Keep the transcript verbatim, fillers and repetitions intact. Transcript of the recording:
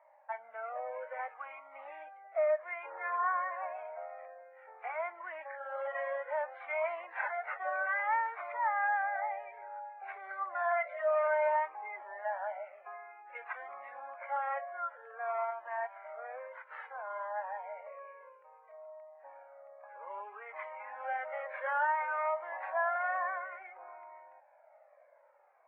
I know that we meet every night, and we couldn't have changed it the last time. To my joy and delight, it's a new kind of love at first sight. Oh, it's you and it's I all the time.